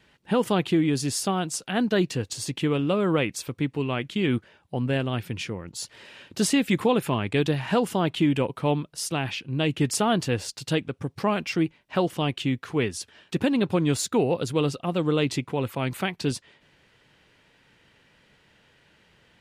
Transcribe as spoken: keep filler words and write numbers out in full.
Health I Q uses science and data to secure lower rates for people like you on their life insurance. To see if you qualify, go to healthiq.com slash naked scientist to take the proprietary Health I Q quiz. Depending upon your score, as well as other related qualifying factors,